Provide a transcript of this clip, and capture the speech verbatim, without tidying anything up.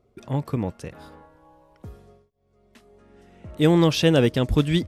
en commentaire. Et on enchaîne avec un produit